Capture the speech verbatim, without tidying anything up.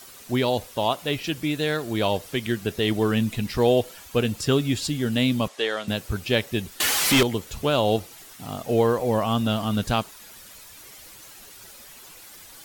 We all thought they should be there. We all figured that they were in control. But until you see your name up there on that projected field of twelve uh, or or on the on the top